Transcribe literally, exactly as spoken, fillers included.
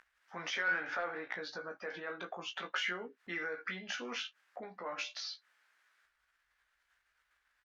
Funciona en fàbriques de material de construcció i de pinsos composts.